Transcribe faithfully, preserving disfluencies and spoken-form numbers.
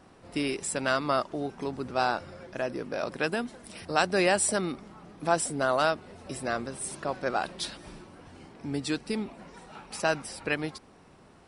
Ti sa nama u Klubu dva Radio Beograda. Lado, ja sam vas znala i znam vas kao pevača. Međutim, sad spremajući